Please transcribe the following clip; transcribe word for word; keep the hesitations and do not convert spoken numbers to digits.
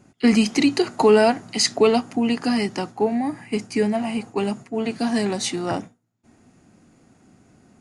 El Distrito Escolar Escuelas Públicas de Tacoma gestiona las escuelas públicas de la ciudad.